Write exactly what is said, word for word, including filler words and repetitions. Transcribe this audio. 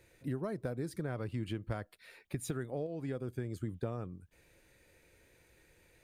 You're right. That is going to have a huge impact considering all the other things we've done.